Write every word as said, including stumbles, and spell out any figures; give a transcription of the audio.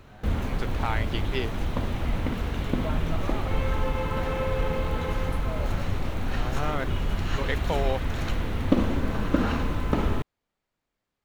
สุดทางจริงพี่รถเอ็กโป